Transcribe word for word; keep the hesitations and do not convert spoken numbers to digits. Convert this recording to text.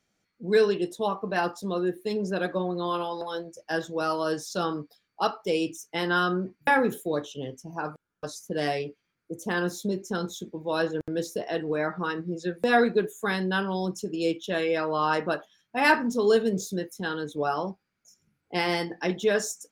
really to talk about some other things that are going on on land, as well as some updates. And I'm very fortunate to have us today the town of Smithtown supervisor, Mister Ed Wareheim. He's a very good friend, not only to the H A L I, but I happen to live in Smithtown as well. And I just